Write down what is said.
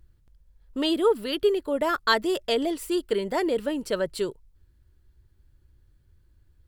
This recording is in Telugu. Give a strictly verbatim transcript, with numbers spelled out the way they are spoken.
మీరు వీటిని కూడా అదే ఎల్ఎల్సి క్రింద నిర్వహించవచ్చు.